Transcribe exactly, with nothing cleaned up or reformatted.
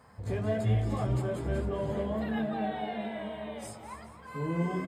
que de mi mal de perdones.